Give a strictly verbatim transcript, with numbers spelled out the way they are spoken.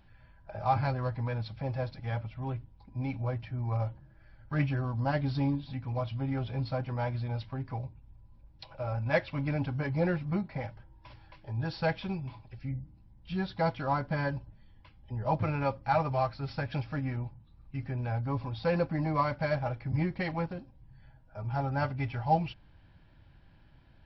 I highly recommend it. It's a fantastic app. It's a really neat way to uh, read your magazines. You can watch videos inside your magazine. That's pretty cool. Uh, next, we get into Beginner's Boot Camp. In this section, if you just got your iPad and you're opening it up out of the box, this section's for you. You can uh, go from setting up your new iPad, how to communicate with it, um, how to navigate your home